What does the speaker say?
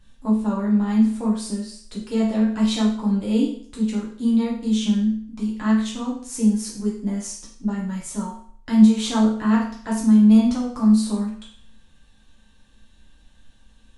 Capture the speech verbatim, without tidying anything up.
of our mind forces, together I shall convey to your inner vision the actual scenes witnessed by myself, and you shall act as my mental consort.